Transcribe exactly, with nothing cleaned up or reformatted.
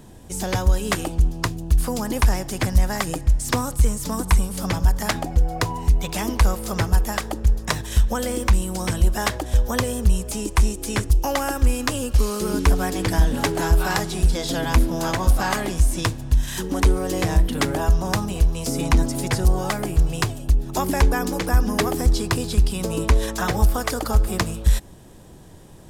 It's all I want. For one if I they can never hit. Small thing, small thing for my matter. They can't go for my matter. Uh, one lay me, one liver. One lay me, tea, tea, tea. One want me, ni guru. Tabanica, lota, faji. Jeshara, fun, I want farisi. Modurole, adura, mommy, me. See nothing fit to worry me. One fake bamu, bamu. One fake cheeky, cheeky me. I want photocopy me.